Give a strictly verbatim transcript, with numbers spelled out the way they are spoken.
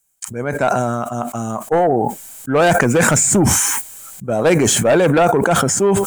באמת האור לא היה כזה חשוף, והרגש והלב לא היה כל כך חשוף,